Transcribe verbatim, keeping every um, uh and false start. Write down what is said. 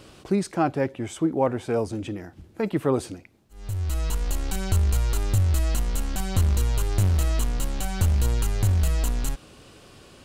please contact your Sweetwater sales engineer. Thank you for listening.